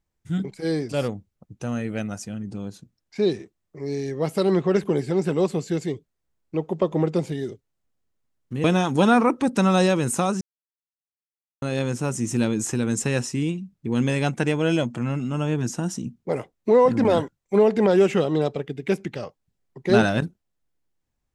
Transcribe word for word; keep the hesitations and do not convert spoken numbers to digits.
Ujú. Entonces, Claro, el tema de hibernación y todo eso. sí, eh, va a estar en mejores condiciones el oso, sí o sí. No ocupa comer tan seguido. Buena, buena respuesta, no la había pensado así. No la había pensado así. Si la, si la pensáis así, igual me decantaría por el león, pero no, no lo había pensado así. Bueno, una Es última, buena. una última, Joshua, mira, para que te quedes picado. ¿Ok? Dale, a ver.